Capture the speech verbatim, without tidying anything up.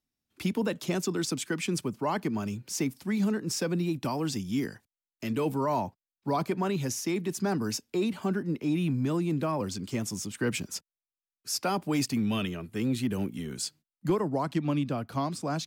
People that cancel their subscriptions with Rocket Money save three hundred seventy-eight dollars a year. And overall, Rocket Money has saved its members eight hundred eighty million dollars in canceled subscriptions. Stop wasting money on things you don't use. Go to rocketmoney.com slash